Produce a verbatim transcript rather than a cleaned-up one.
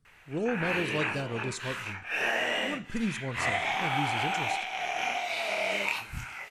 Role models like that are disheartening. No one pities oneself and loses interest.